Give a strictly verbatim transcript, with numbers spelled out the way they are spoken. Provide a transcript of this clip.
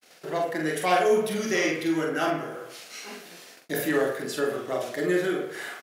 Republican, they try, oh, do they do a number if you're a conservative Republican? You do.